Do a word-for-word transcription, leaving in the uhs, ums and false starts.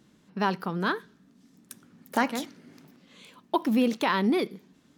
Välkomna. Tack. Tackar. Och vilka är ni?